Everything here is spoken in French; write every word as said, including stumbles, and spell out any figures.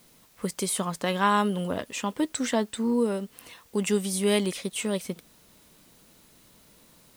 poster sur Instagram. Donc voilà, je suis un peu touche à tout, euh, audiovisuel, écriture, et cetera.